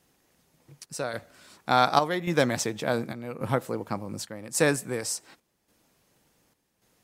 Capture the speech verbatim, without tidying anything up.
So uh, I'll read you their message, and it hopefully will come up on the screen. It says this: